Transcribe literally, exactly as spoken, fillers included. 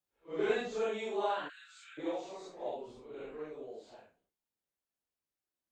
We're going into a new land, and all sorts of problems, but we're going to bring the walls down.